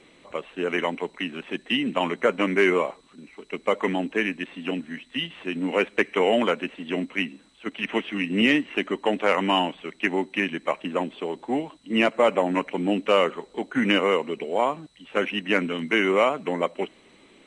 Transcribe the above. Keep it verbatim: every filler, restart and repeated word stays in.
Passé avec l'entreprise Cettine dans le cadre d'un B E A. Je ne souhaite pas commenter les décisions de justice et nous respecterons la décision prise. Ce qu'il faut souligner, c'est que contrairement à ce qu'évoquaient les partisans de ce recours, il n'y a pas dans notre montage aucune erreur de droit. Il s'agit bien d'un B E A dont la procédure